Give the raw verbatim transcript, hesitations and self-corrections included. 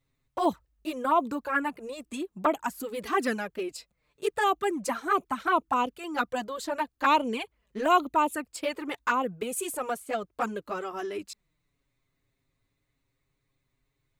ओह, ई नव दोकानक नीति बड़ असुविधाजनक अछि। ई तँ अपन जहाँ तहाँ पार्किंग आ प्रदूषणक कारणेँ लगपासक क्षेत्रमे आर बेसी समस्या उत्पन्न कऽ रहल अछि।